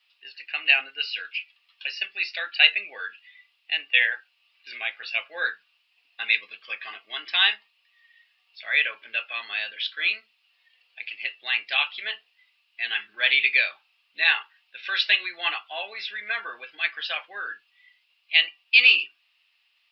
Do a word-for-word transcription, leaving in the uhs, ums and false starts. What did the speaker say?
is to come down to the search. I simply start typing Word, and there is Microsoft Word. I'm able to click on it one time. Sorry, it opened up on my other screen. I can hit blank document, and I'm ready to go. Now, the first thing we want to always remember with Microsoft Word, and any